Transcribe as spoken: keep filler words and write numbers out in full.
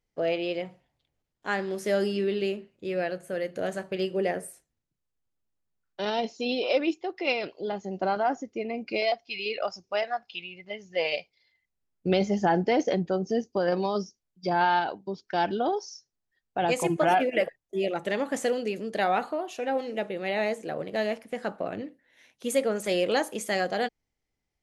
poder ir al Museo Ghibli y ver sobre todas esas películas. Ah, sí, he visto que las entradas se tienen que adquirir o se pueden adquirir desde meses antes, entonces podemos ya buscarlos para Es comprar. imposible conseguirlas. Tenemos que hacer un, di- un trabajo. Yo la, un- la primera vez, la única vez que fui a Japón, quise conseguirlas y se agotaron